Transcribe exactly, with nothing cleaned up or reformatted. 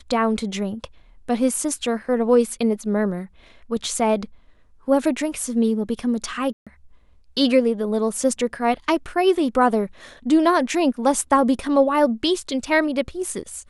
down to drink, but his sister heard a voice in its murmur, which said, "Whoever drinks of me will become a tiger." Eagerly the little sister cried, "I pray thee, brother, do not drink, lest thou become a wild beast and tear me to pieces."